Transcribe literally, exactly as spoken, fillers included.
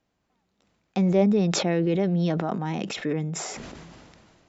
And then they interrogated me about my experience.